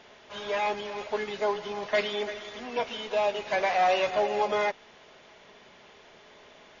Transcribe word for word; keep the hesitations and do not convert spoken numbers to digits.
من كل زوج كريم إن في ذلك لآية وما